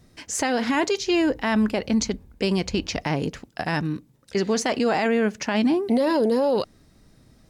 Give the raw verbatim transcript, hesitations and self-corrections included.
So how did you um, get into being a teacher aide? Um, was that your area of training? No, no.